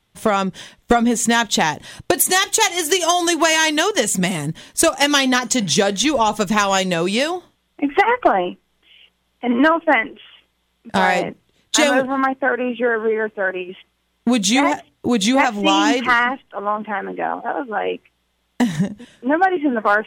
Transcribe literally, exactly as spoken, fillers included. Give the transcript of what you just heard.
from from his Snapchat. But Snapchat is the only way I know this man. So am I not to judge you off of how I know you? Exactly. And no offense. All right. Jim, I'm over my thirties, you're over your thirties. Would you that, would you have lied? That passed a long time ago. That was like, nobody's in the bar